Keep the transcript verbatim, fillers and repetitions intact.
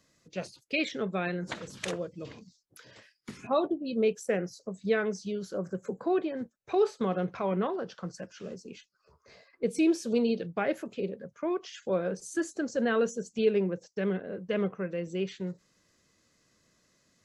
justification of violence is forward-looking. How do we make sense of Jung's use of the Foucauldian postmodern power knowledge conceptualization? It seems we need a bifurcated approach for systems analysis dealing with dem democratization